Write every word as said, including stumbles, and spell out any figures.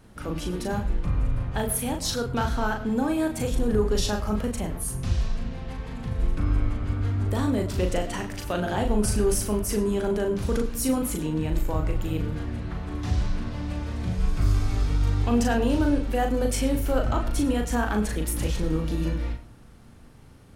Computer als Herzschrittmacher neuer technologischer Kompetenz. Damit wird der Takt von reibungslos funktionierenden Produktionslinien vorgegeben. Unternehmen werden mit Hilfe optimierter Antriebstechnologien